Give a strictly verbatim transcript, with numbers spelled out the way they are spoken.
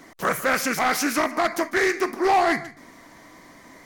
Professor Ashes are about to be deployed!